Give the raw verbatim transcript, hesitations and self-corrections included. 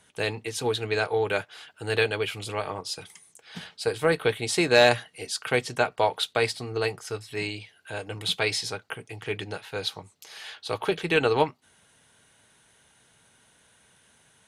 then it's always going to be that order, and they don't know which one's the right answer. So it's very quick, and you see there it's created that box based on the length of the uh, number of spaces I included in that first one. So I'll quickly do another one.